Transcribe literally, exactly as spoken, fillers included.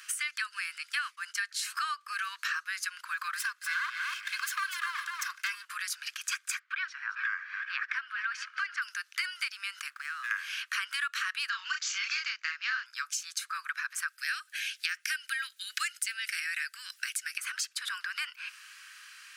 쓸 경우에는요, 먼저 주걱으로 밥을 좀 골고루 섞고요. 그리고 손으로 적당히 물을 좀 이렇게 착착 뿌려줘요. 약한 불로 십 분 정도 뜸들이면 되고요. 반대로 밥이 너무 질게 됐다면 역시 주걱으로 밥을 섞고요. 약한 불로 오 분쯤을 가열하고 마지막에 삼십 초 정도는